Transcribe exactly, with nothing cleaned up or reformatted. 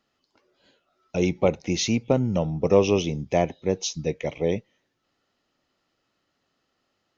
Hi participen nombrosos intèrprets de carrer.